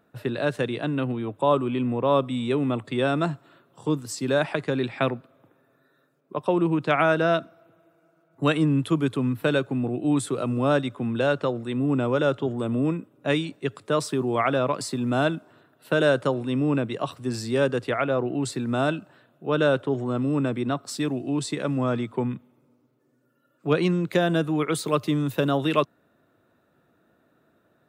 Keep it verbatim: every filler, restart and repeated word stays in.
في الأثر أنه يقال للمرابي يوم القيامة: خذ سلاحك للحرب. وقوله تعالى: وإن تبتم فلكم رؤوس أموالكم لا تظلمون ولا تظلمون، أي اقتصروا على رأس المال فلا تظلمون بأخذ الزيادة على رؤوس المال ولا تظلمون بنقص رؤوس أموالكم. وإن كان ذو عسرة فنظرة